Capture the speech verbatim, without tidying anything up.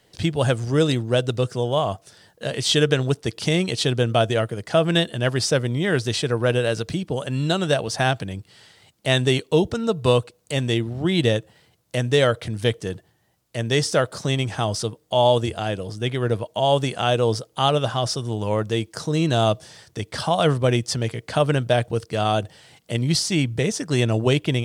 people have really read the book of the law. Uh, it should have been with the king. It should have been by the Ark of the Covenant. And every seven years, they should have read it as a people. And none of that was happening. And they open the book and they read it and they are convicted. And they start cleaning house of all the idols. They get rid of all the idols out of the house of the Lord. They clean up. They call everybody to make a covenant back with God. And you see basically an awakening